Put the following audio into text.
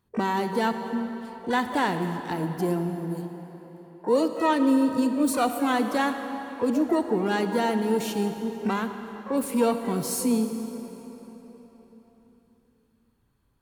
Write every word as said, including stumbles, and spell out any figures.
Pàájá kú látàrí àìjẹun rẹ̀. Òótọ́ ni igún sọ fún ajá, ojú kòkòrò ajá ni ó ṣe ikú pa á, ó fi ọkàn sí i.